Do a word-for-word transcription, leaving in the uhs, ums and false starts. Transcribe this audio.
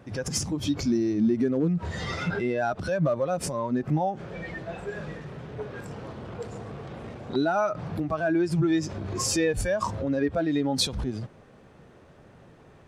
C'est catastrophique les, les gunruns. Et après, bah voilà, enfin honnêtement, là, comparé à l'E S W C F R, on n'avait pas l'élément de surprise.